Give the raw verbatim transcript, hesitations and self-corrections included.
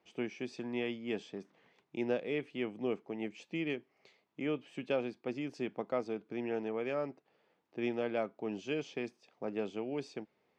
что еще сильнее е шесть. И на эф е вновь конь эф четыре. И вот всю тяжесть позиции показывает примерный вариант. три ноль, конь же шесть, ладья же восемь.